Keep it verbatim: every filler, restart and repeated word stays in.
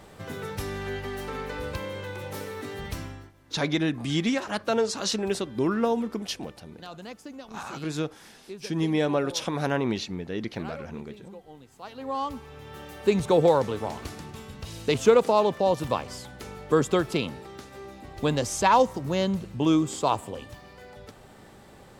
자기를 미리 알았다는 사실에 인해서 놀라움을 금치 못합니다. 아, 그래서 주님이야말로 참 하나님이십니다. 이렇게 말을 하는 거죠. Things go horribly wrong. They should have followed Paul's advice. Verse thirteen. When the south wind blew softly.